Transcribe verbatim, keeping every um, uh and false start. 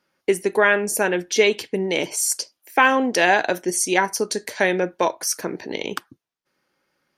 is the grandson of Jacob Nist, founder of the Seattle-Tacoma Box Company.